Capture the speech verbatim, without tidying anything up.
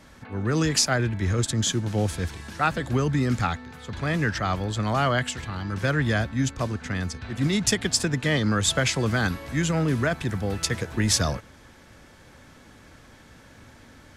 We're really excited to be hosting Super Bowl fifty. Traffic will be impacted, so plan your travels and allow extra time, or better yet, use public transit. If you need tickets to the game or a special event, use only reputable ticket resellers.